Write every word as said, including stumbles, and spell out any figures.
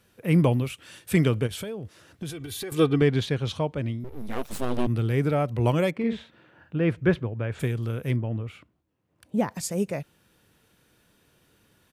eenbanders, vind ik dat best veel. Dus het besef dat de medezeggenschap en in jouw geval dan de ledenraad belangrijk is, leeft best wel bij veel uh, eenbanders. Ja, zeker.